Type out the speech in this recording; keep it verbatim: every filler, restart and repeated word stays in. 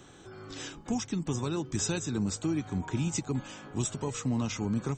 Пушкин позволял писателям, историкам, критикам, выступавшим у нашего микрофона,